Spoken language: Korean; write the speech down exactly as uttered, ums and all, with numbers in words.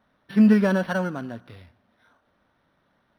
힘들게 하는 사람을 만날 때